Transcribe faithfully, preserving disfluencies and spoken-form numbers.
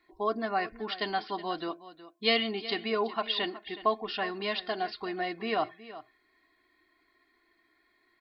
podneva je pušten na slobodu. Jerinić je bio uhapšen pri pokušaju mještana s kojima je bio